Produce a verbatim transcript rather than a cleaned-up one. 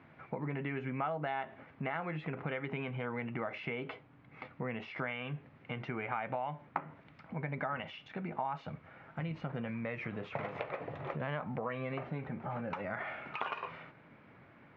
What we're going to do is we muddle that. Now we're just going to put everything in here. We're going to do our shake. We're going to strain into a highball. We're going to garnish. It's going to be awesome. I need something to measure this with. Did I not bring anything to... Oh, there they are.